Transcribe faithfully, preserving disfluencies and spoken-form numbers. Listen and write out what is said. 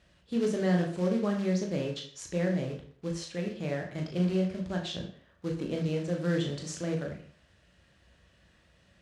He was a man of forty-one years of age, spare-made, with straight hair and Indian complexion, with the Indians' aversion to slavery.